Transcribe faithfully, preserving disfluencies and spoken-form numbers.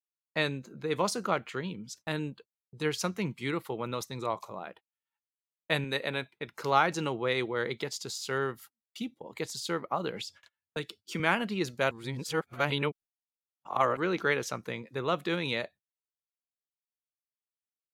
and they've also got dreams, and there's something beautiful when those things all collide, and and it, it collides in a way where it gets to serve people, it gets to serve others. Like, humanity is better, you know, are really great at something, they love doing it,